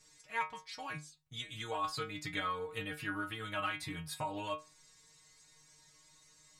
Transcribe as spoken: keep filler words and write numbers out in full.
app of choice. You, you also need to go, and if you're reviewing on iTunes, follow up